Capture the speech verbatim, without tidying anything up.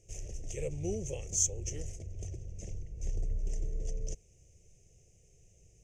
Get a move on, soldier.